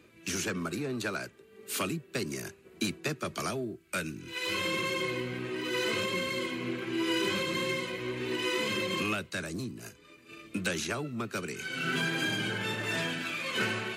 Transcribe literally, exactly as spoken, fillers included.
Josep Maria Angelat, Felip Penya i Pepa Palau en... La Taranyina, de Jaume Cabré.